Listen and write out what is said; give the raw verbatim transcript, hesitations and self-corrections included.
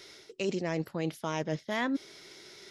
eighty-nine point five F M.